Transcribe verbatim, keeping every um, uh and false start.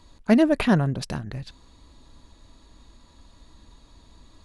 I never can understand it.